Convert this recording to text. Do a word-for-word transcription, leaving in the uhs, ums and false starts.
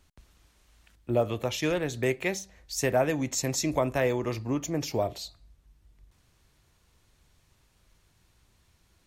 La dotació de les beques serà de vuit-cents cinquanta euros bruts mensuals.